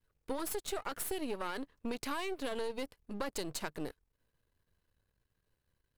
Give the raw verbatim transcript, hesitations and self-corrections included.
پونٛسہٕ چھُ اکثر یِوان مِٹھاین رلٲوِتھ بچن چھکنہٕ۔